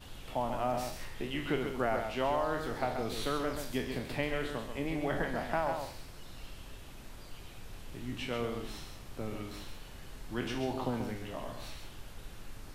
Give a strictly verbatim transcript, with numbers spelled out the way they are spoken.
upon us that you could have grabbed jars or had those servants get containers from anywhere in the house. That you chose those ritual cleansing jars.